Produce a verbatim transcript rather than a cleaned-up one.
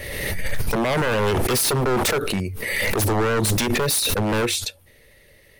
The Marmara in Istanbul, Turkey, is the world's deepest immersed